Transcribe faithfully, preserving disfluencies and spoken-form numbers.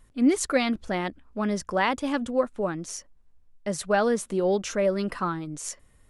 In this grand plant, one is glad to have dwarf ones, as well as the old trailing kinds.